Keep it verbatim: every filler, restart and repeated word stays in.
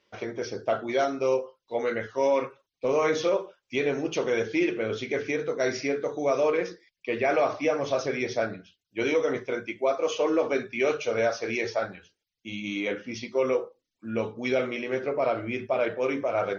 la gente se está cuidando, come mejor, todo eso tiene mucho que decir, pero sí que es cierto que hay ciertos jugadores que ya lo hacíamos hace diez años. Yo digo que mis treinta y cuatro son los veintiocho de hace diez años y el físico lo, lo cuido al milímetro para vivir para y por y para rendir.